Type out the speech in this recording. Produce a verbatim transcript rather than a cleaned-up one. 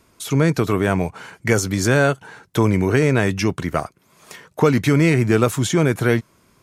strumento troviamo Gaz Bizerre, Tony Murena e Joe Privat, quali pionieri della fusione tra